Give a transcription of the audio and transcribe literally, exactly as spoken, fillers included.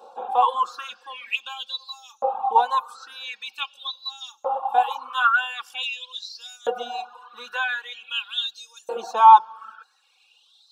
فأوصيكم عباد الله ونفسي بتقوى الله، فإنها خير الزاد لدار المعاد والحساب.